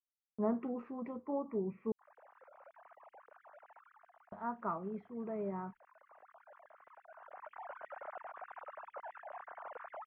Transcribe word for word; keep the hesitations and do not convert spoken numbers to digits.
能读书就多读书啊，搞艺术类啊。